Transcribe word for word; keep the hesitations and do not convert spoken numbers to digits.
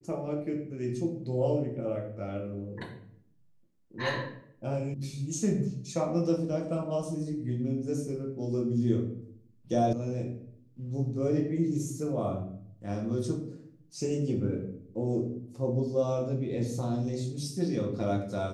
Tamam, kötü de değil. Çok doğal bir karakterdi bu arada. Ve yani işte şu anda Daffy Duck'tan bahsedince gülmemize sebep olabiliyor. Yani hani bu böyle bir hissi var. Yani böyle çok şey gibi, o fabullarda bir efsaneleşmiştir ya o karakter.